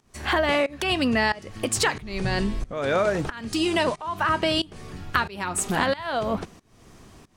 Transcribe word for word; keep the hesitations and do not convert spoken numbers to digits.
Hello, gaming nerd. It's Jack Newman. Oi, oi. And do you know of Abby? Abby Houseman. Hello.